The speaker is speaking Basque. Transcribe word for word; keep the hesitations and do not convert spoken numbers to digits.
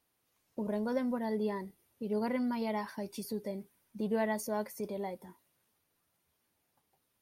Hurrengo denboraldian hirugarren mailara jaitsi zuten diru arazoak zirela eta.